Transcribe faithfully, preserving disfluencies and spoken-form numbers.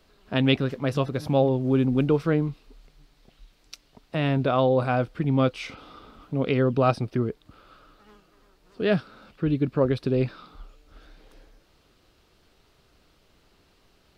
and make like myself like a small wooden window frame, and I'll have pretty much, you know, air blasting through it. So yeah, pretty good progress today.